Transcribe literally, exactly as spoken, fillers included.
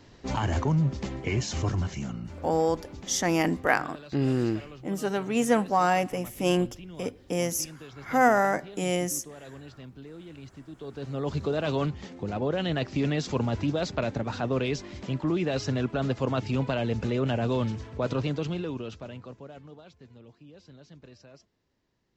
Aragón es formación. Old Cheyenne Brown. Mm. And so the reason why they think it is her is y el Instituto Tecnológico de Aragón colaboran en acciones formativas para trabajadores incluidas en el plan de formación para el empleo en Aragón. cuatrocientos mil euros para incorporar nuevas tecnologías en las empresas.